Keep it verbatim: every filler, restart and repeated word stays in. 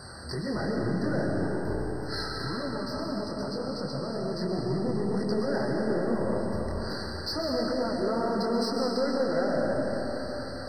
되게 많이 힘들어요. 물론 뭐 처음부터 다짜고짜 전화해서 지금 울고 불고 했던 건 아니고요. 처음에 그냥 이런저런 수다 떨다가